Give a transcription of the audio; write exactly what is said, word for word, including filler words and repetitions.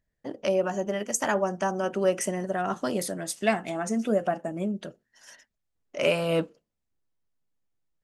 eh, vas a tener que estar aguantando a tu ex en el trabajo y eso no es plan, y además en tu departamento. Eh,